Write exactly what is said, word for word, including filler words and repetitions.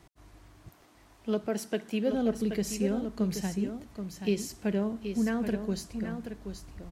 La perspectiva de l'aplicació, com s'ha dit, és, però, una altra qüestió.